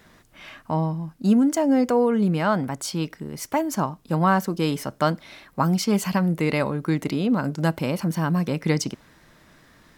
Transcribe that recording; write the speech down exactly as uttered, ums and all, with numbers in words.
어, 이 문장을 떠올리면 마치 그 스펜서 영화 속에 있었던 왕실 사람들의 얼굴들이 막 눈앞에 삼삼하게 그려지게